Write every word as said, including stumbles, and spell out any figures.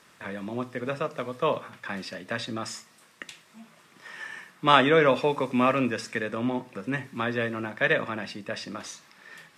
を守ってくださったことを感謝いたします。まあいろいろ報告もあるんですけれどもですね、交わりの中でお話しいたします。